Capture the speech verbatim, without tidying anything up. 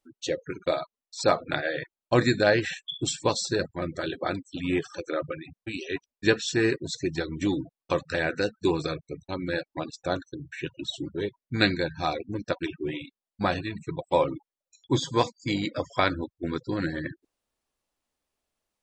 Chapter का सामना है और ये दाइश उस वक्त से अफगान तालिबान के लिए खतरा बनी हुई है जब से उसके जंगजू और क़यादत दो हज़ार पंद्रह में अफगानिस्तान के मशरक़ी सूबे नंगरहार मुंतकिल हुई। माहिरीन के बकौल उस वक्त की अफगान हुकूमतों ने